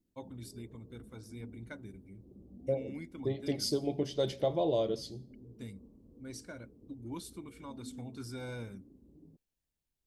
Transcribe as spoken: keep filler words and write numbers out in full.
Foco nisso daí quando eu quero fazer a brincadeira, viu? É muita Tem, tem que manteiga? ser uma quantidade cavalar, assim. Tem. Mas, cara, o gosto, no final das contas, é.